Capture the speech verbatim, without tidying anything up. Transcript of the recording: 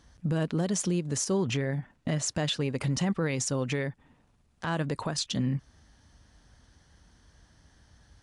But let us leave the soldier, especially the contemporary soldier, out of the question.